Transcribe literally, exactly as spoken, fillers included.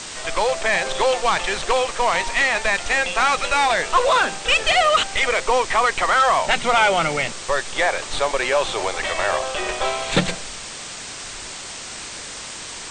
The gold pens, gold watches, gold coins, and that ten thousand dollars. I won! Me too! Even a gold-colored Camaro. That's what I want to win. Forget it. Somebody else will win the Camaro.